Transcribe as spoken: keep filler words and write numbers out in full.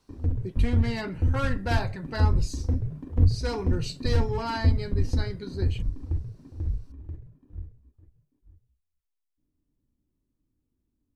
The two men hurried back and found the c- cylinder still lying in the same position.